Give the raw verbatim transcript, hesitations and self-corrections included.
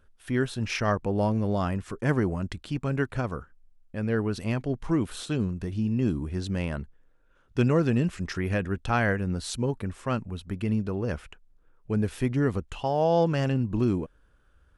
fierce and sharp along the line for everyone to keep under cover, and there was ample proof soon that he knew his man. The Northern infantry had retired, and the smoke in front was beginning to lift, when the figure of a tall man in blue